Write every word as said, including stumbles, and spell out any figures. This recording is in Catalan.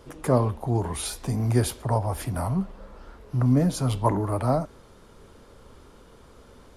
Que el curs tingués prova final només es valorarà